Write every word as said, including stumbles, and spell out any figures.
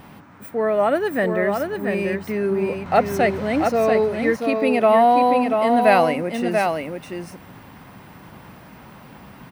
For a lot of the vendors, a lot of the vendors we do we upcycling, do so upcycling, you're so keeping it all, keeping it all in the valley, which in is the valley, which is